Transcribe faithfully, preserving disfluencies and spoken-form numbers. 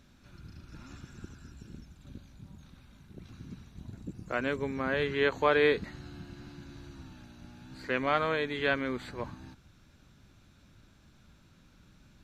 कन्याकुमारी ये ख्वारे स्लेमानो एरिया में उसको